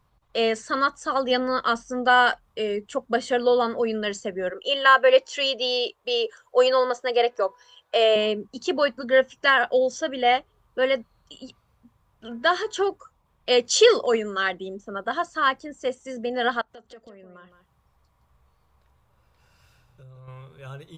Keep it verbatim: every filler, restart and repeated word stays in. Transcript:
e, sanatsal yanı aslında e, çok başarılı olan oyunları seviyorum. İlla böyle üç D bir oyun olmasına gerek yok. E, iki boyutlu grafikler olsa bile böyle daha çok e, chill oyunlar diyeyim sana. Daha sakin, sessiz, beni rahatlatacak oyunlar. Ee, Yani